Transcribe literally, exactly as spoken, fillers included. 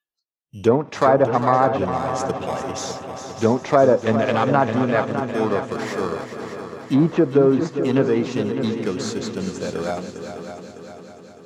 Don't try to homogenize the place. Don't try to, and, and I'm not doing that with Portal for sure. Each of those innovation ecosystems that are out there,